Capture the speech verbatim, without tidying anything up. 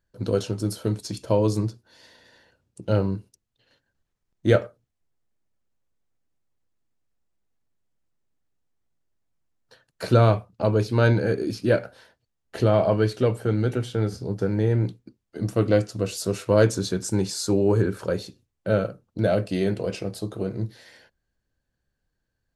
In Deutschland sind es fünfzigtausend. Ähm, ja, klar, aber ich meine, äh, ich, ja, klar, aber ich glaube, für ein mittelständisches Unternehmen im Vergleich zum Beispiel zur Schweiz ist jetzt nicht so hilfreich, äh, eine A G in Deutschland zu gründen.